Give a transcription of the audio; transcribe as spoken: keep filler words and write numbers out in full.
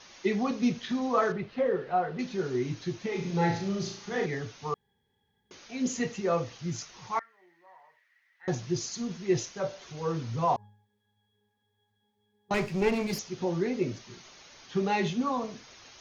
it would be too arbitrary, arbitrary to take Majnun's prayer for intensity of his carnal love as the Sufi step toward God, like many mystical readings do. To Majnun,